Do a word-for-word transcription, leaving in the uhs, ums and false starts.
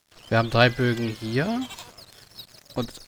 Wir haben drei Bögen hier. Und